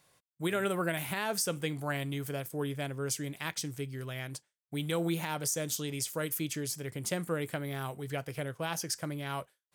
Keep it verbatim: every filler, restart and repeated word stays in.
We don't know that we're going to have something brand new for that fortieth anniversary in action figure land. We know we have essentially these Fright features that are contemporary coming out. We've got the Kenner Classics coming out.